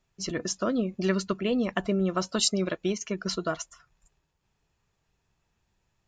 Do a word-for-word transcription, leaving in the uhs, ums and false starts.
Эстонии для выступления от имени восточноевропейских государств.